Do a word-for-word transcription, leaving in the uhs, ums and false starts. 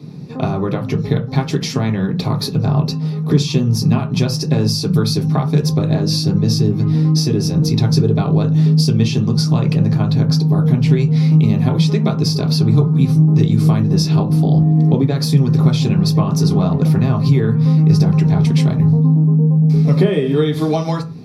Uh, where Doctor P- Patrick Schreiner talks about Christians not just as subversive prophets, but as submissive citizens. He talks a bit about what submission looks like in the context of our country and how we should think about this stuff. So we hope we, that you find this helpful. We'll be back soon with the question and response as well. But for now, here is Doctor Patrick Schreiner. Okay, you ready for one more?